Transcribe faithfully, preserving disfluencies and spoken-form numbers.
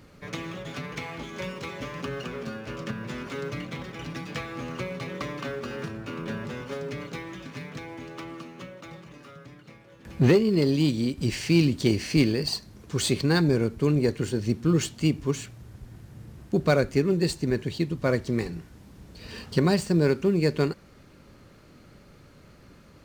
Δεν είναι λίγοι οι φίλοι και οι φίλες που συχνά με ρωτούν για τους διπλούς τύπους που παρατηρούνται στη μετοχή του παρακειμένου. Και μάλιστα με ρωτούν για τον